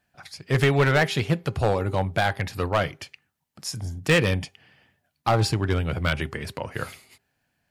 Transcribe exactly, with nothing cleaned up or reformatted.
If it would have actually hit the pole, it would have gone back into the right. But since it didn't, obviously we're dealing with a magic baseball here.